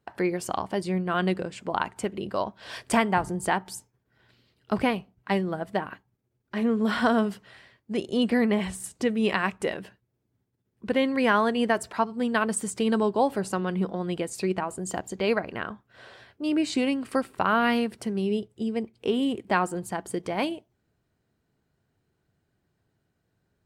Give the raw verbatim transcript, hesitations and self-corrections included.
for yourself as your non-negotiable activity goal. ten thousand steps. Okay, I love that. I love the eagerness to be active. But in reality, that's probably not a sustainable goal for someone who only gets three thousand steps a day right now. Maybe shooting for five to maybe even eight thousand steps a day